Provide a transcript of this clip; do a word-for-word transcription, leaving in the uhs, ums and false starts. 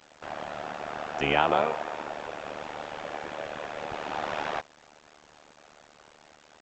Diallo.